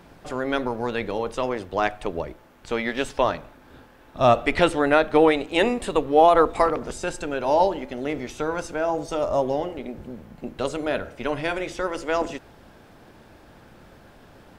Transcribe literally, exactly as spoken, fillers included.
To remember where they go, it's always black to white. So you're just fine. Uh, because we're not going into the water part of the system at all, you can leave your service valves uh, alone. You can, it doesn't matter. If you don't have any service valves, you